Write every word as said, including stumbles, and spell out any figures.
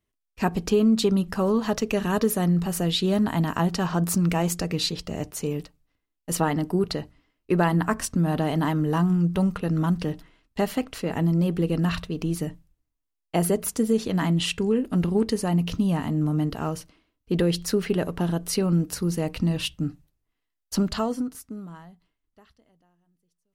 Kapitän Jimmy Cole hatte gerade seinen Passagieren eine alte Hudson-Geistergeschichte erzählt. Es war eine gute, über einen Axtmörder in einem langen, dunklen Mantel, perfekt für eine neblige Nacht wie diese. Er setzte sich in einen Stuhl und ruhte seine Knie einen Moment aus, die durch zu viele Operationen zu sehr knirschten. Zum tausendsten Mal dachte er daran, sich zu